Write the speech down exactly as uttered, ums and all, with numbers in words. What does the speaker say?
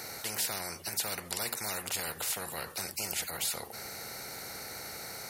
Being found, and saw the black mark jerk forward an inch or so.